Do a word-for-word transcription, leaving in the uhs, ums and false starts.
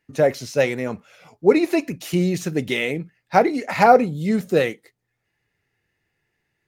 Texas A and M. What do you think the keys to the game? How do you how do you think